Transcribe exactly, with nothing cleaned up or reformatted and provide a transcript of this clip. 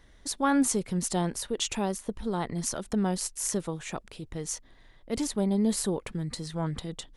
There is one circumstance which tries the politeness of the most civil shopkeepers. It is when an assortment is wanted.